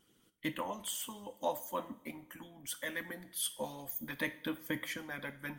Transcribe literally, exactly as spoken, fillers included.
It also often includes elements of detective fiction and adventure.